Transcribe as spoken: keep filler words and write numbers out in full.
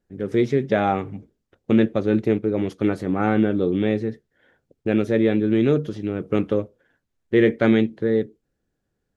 El oficio ya con el paso del tiempo, digamos con las semanas, los meses, ya no serían diez minutos, sino de pronto directamente